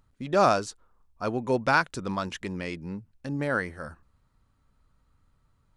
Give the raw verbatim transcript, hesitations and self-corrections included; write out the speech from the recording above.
If he does, I will go back to the Munchkin Maiden and marry her.